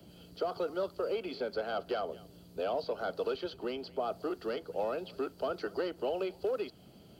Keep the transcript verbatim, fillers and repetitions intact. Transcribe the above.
Chocolate milk for eighty cents a half gallon. They also have delicious green spot fruit drink, orange, fruit punch, or grape for only forty cents.